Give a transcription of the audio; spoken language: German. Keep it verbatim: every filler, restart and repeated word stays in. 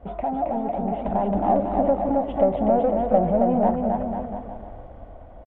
Ich kann ja unnötigen Strahlen aus, also stell schnell dein Handy nach.